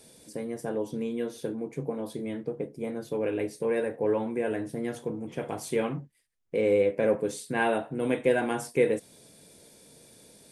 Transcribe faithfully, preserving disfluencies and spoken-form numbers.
Enseñas a los niños el mucho conocimiento que tienes sobre la historia de Colombia, la enseñas con mucha pasión, eh, pero pues nada, no me queda más que decir.